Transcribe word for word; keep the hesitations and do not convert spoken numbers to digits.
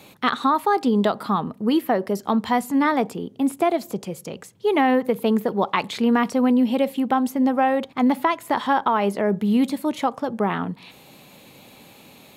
At half our dean dot com, we focus on personality instead of statistics. You know, the things that will actually matter when you hit a few bumps in the road, and the facts that her eyes are a beautiful chocolate brown,